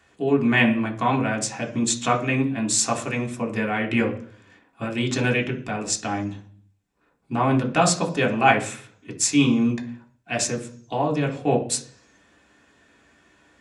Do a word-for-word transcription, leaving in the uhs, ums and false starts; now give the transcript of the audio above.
Old men, my comrades, had been struggling and suffering for their ideal, a regenerated Palestine. Now, in the dusk of their life, it seemed as if all their hopes